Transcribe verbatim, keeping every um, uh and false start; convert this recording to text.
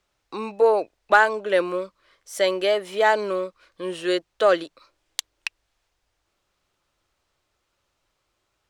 mbo kpanglemu senge vianu nzue toli.